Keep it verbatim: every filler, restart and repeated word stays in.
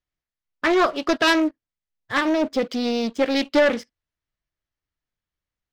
Ayo ikutan anu jadi cheerleader.